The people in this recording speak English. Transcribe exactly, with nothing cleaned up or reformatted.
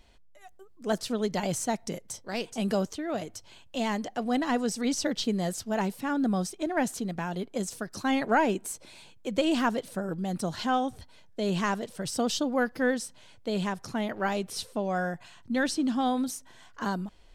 let's really dissect it right. and go through it. And when I was researching this, what I found the most interesting about it is for client rights, they have it for mental health, they have it for social workers, they have client rights for nursing homes, um,